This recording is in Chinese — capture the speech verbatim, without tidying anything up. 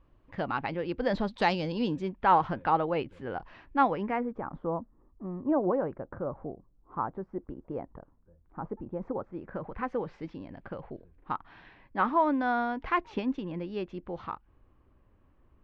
课嘛，反正就也不能说是专员，因为你已经到很高的位置了。那我应该是讲说，嗯，因为我有一个客户，好，就是笔电的，好，是笔电，是我自己客户，他是我十几年的客户，好，然后呢，他前几年的业绩不好，